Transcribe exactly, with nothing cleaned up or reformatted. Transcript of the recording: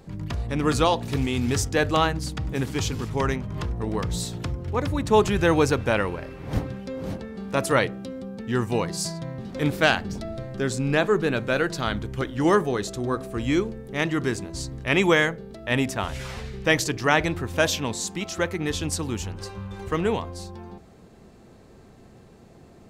And the result can mean missed deadlines, inefficient reporting, or worse. What if we told you there was a better way? That's right, your voice. In fact, there's never been a better time to put your voice to work for you and your business, anywhere, anytime. Thanks to Dragon Professional Speech Recognition Solutions from Nuance.